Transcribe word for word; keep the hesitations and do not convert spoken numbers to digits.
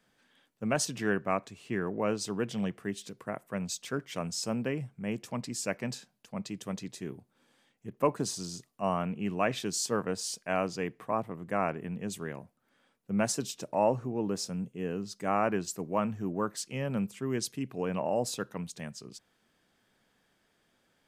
The message you're about to hear was originally preached at Pratt Friends Church on Sunday, May twenty-second, twenty twenty-two. It focuses on Elisha's service as a prophet of God in Israel. The message to all who will listen is, God is the one who works in and through his people in all circumstances.